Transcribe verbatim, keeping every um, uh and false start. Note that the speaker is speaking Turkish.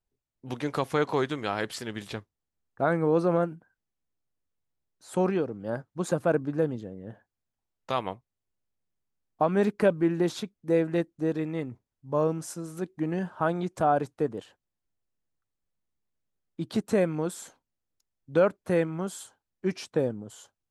Bugün kafaya koydum ya, hepsini bileceğim. Kanka o zaman soruyorum ya. Bu sefer bilemeyeceksin ya. Tamam. Amerika Birleşik Devletleri'nin bağımsızlık günü hangi tarihtedir? iki Temmuz, dört Temmuz, üç Temmuz.